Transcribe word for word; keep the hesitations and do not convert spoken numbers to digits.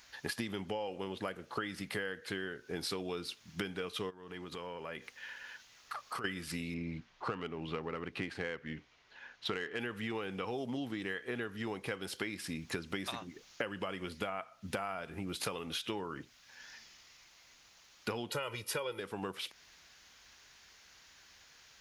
And Stephen Baldwin was like a crazy character, and so was Ben Del Toro. They was all like crazy criminals or whatever the case have you. So they're interviewing the whole movie. They're interviewing Kevin Spacey because basically uh-huh. everybody was di- died, and he was telling the story. The whole time he telling it from a